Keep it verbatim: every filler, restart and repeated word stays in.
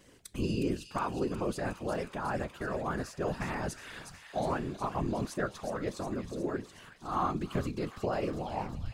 He is probably the most athletic guy that Carolina still has on uh, amongst their targets on the board um, because he did play long